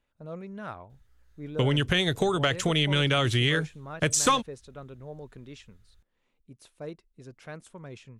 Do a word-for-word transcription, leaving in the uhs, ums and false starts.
And only now we learn. But when you're paying a quarterback twenty-eight million dollars a year, at some under normal conditions, its fate is a transformation